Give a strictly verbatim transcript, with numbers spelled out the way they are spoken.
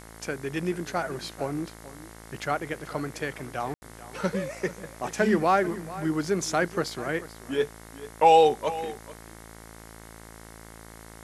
to, they didn't even try to respond. They tried to get the comment taken down. I'll tell you why. We, we was in Cyprus, right? Yeah. Oh, okay.